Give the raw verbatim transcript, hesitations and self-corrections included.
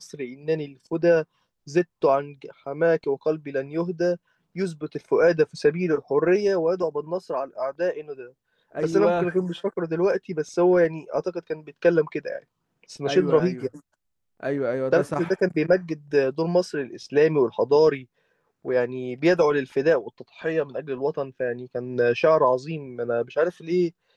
إنني الفدى زدت عن حماك وقلبي لن يهدى يثبت الفؤاد في سبيل الحرية ويدعو بالنصر على الأعداء ندى. بس أنا ممكن ايوه أكون مش فاكره دلوقتي، بس هو يعني أعتقد كان بيتكلم كده يعني، بس نشيد ايوه رهيب ايوه يعني. ايوه ايوه ده ده ده صح. كان بيمجد دور مصر الإسلامي والحضاري، ويعني بيدعو للفداء والتضحية من أجل الوطن، فيعني كان شعر عظيم. أنا مش عارف ليه